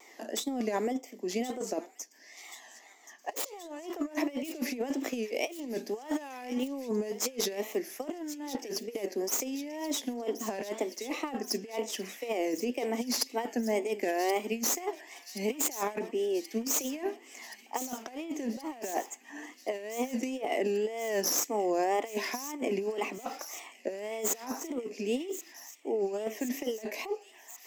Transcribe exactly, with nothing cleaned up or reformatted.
شنو اللي عملت في الكوجينة بالضبط. السلام عليكم، مرحبا بكم في مطبخي المتواضع. اليوم دجاجة في الفرن، تتبيلة تونسية. شنو البهارات متاعها بالطبيعة اللي تشوف فيها هذيك، ماهيش طماطم، هذاك هريسة هريسة عربية تونسية أما قليلة البهارات. هذه اسمه ريحان اللي هو الحبق، زعتر وكليل وفلفل أكحل